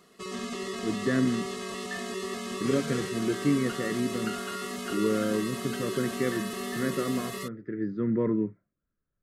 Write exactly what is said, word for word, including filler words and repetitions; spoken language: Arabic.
قدام اللي هو كانت من لوكيميا تقريبا وممكن سرطان الكبد، سمعت عنه اصلا في التلفزيون برضه.